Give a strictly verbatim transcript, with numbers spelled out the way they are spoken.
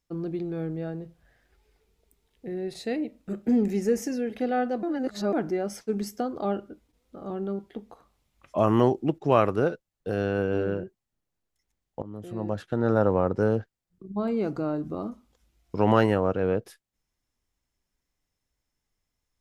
bilmiyorum yani. Ee, şey vizesiz ülkelerde bana ne şey vardı ya, Sırbistan, Ar- Arnavutluk. Arnavutluk vardı. Ee, Hmm, ondan sonra e, başka neler vardı? Romanya galiba. Romanya var, evet.